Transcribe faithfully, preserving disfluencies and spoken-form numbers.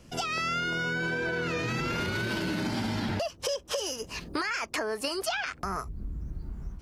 まあ当然じゃ。うん。